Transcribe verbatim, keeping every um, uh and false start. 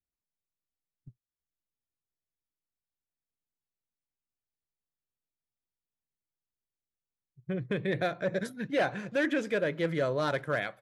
Yeah, yeah, they're just gonna give you a lot of crap.